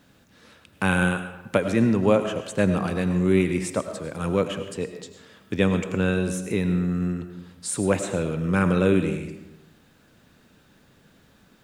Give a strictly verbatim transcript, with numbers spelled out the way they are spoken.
Uh, but it was in the workshops then that I then really stuck to it, and I workshopped it with young entrepreneurs in Soweto and Mamelodi.